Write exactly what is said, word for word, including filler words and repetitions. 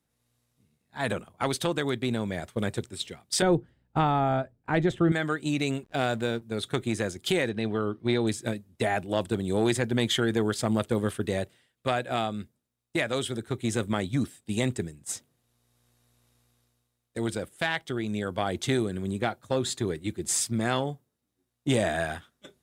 I don't know. I was told there would be no math when I took this job. So uh, I just remember eating uh, the those cookies as a kid, and they were, we always, uh, Dad loved them, and you always had to make sure there were some left over for Dad. But um, yeah, those were the cookies of my youth, the Entenmann's. There was a factory nearby too, and when you got close to it, you could smell. Yeah.